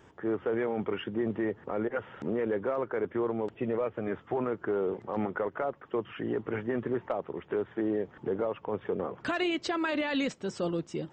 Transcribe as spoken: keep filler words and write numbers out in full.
că să avem un președinte ales nelegal, care pe urmă cineva să ne spună că am încălcat, că totuși e președintele statului și trebuie să fie legal și constituțional. Care e cea mai realistă soluție?